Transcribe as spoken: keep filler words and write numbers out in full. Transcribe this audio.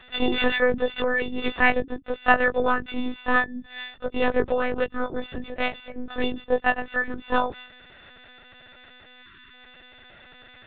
And when I heard the story, he decided that the feather belonged to his son, but the other boy would not listen to that and claimed the feather for himself.